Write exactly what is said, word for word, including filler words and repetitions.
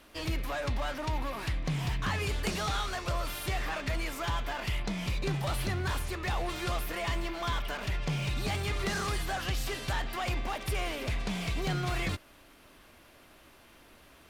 И не твою подругу. А ведь ты главный был из всех организатор. И после нас тебя увез реаниматор. Я не берусь даже считать твои потери. Не ну, ребята.